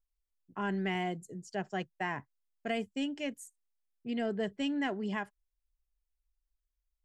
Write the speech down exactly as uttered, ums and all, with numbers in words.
on meds and stuff like that. But I think it's, you know, the thing that we have